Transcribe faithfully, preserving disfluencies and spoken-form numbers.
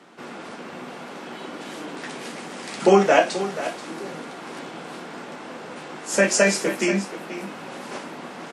Bold that. Bold that. Set size fifteen.